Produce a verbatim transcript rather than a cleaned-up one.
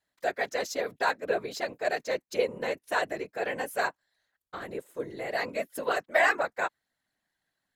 पुस्तकाच्या शेवटाक रविशंकराच्या चेन्नयत सादरीकरण आसा आनी फुडले रांगेंत सुवात मेळ्ळ्या म्हाका.